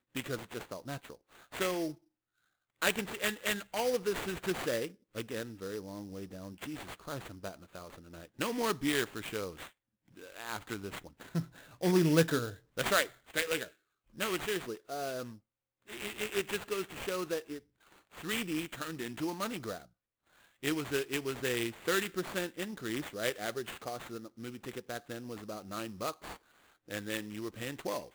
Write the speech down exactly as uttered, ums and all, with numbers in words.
because it just felt natural. So I can see, and, and all of this is to say, again, very long way down, Jesus Christ, I'm batting a thousand a night. No more beer for shows after this one. Only liquor. That's right, straight liquor. No, seriously, um, it, it just goes to show that it three D turned into a money grab. It was a it was a thirty percent increase, right? Average cost of the movie ticket back then was about nine bucks, and then you were paying twelve.